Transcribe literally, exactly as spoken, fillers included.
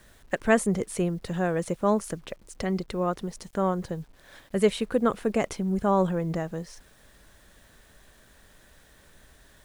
At present it seemed to her as if all subjects tended towards Mister Thornton, as if she could not forget him with all her endeavours.